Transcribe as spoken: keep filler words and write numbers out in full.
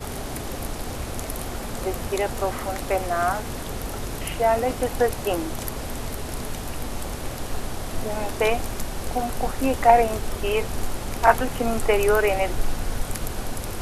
Respiră profund pe nas și alege să simți. Simte cum cu fiecare inspir aduci în interior energie.